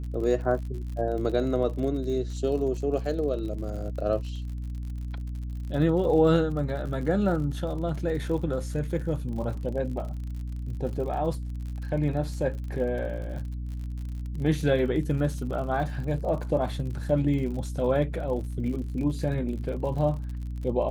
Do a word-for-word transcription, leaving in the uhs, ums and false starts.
طب إيه حاسس إن مجالنا مضمون للشغل وشغله حلو والّا ما تعرفش؟ يعني هو هو مجا مجالنا إن شاء الله هتلاقي شغل، بس هي الفكرة في المرتبات بقى، أنت بتبقى عاوز تخلّي نفْسك مش زي بقية الناس، تبقى معاك حاجات أكتر عشان تخلّي مستواك أو فل الفلوس يعني اللي بتقبضها يبقى